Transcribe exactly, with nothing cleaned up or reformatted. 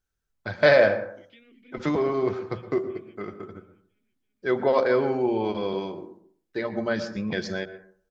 É, Porque não eu fico. precisa tanto assim, né? Eu, go- eu tenho algumas linhas, né?